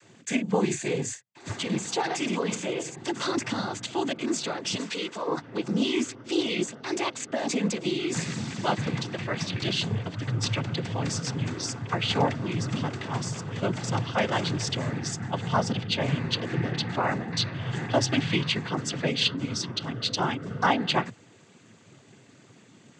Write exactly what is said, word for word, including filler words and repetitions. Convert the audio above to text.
Distracted Voices. Distracted Voices, the podcast for the construction people, with news, views, and expert interviews. Welcome to the first edition of the Constructive Voices News. Our short news podcasts focus on highlighting stories of positive change in the built environment. Plus, we feature conservation news from time to time. I'm Jack.